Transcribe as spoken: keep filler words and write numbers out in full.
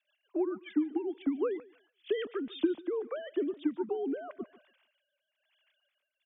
Or too little too late. San Francisco back in the Super Bowl now.